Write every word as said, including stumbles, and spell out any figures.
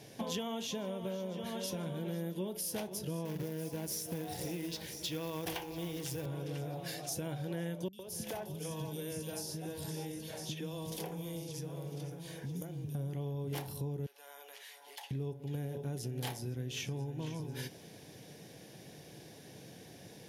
جا شبم صحن قدست را به دست خیش جارو میزنم، صحن قدست را به دست خیش جارو میزنم. من برای خوردن یک لقمه از نظر شما